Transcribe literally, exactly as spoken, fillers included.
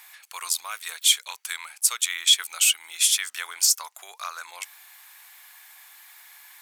porozmawiać o tym, co dzieje się w naszym mieście w Białymstoku, ale może...